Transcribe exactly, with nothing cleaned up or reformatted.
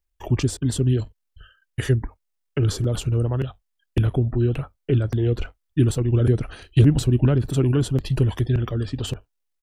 escuches el sonido. Ejemplo, el celular suena de una manera, en la compu de otra, en la tele de otra, y en los auriculares de otra. Y los mismos auriculares, estos auriculares son distintos a los que tienen el cablecito solo.